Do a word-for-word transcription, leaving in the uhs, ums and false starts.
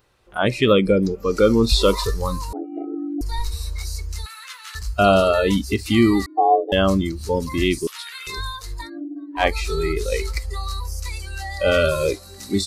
I actually like God Mode, but God Mode sucks at one. Uh, if you fall down, you won't be able to actually, like, uh,